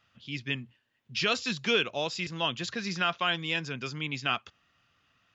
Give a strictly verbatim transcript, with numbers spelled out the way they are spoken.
He's been just as good all season long. Just because he's not finding the end zone doesn't mean he's not.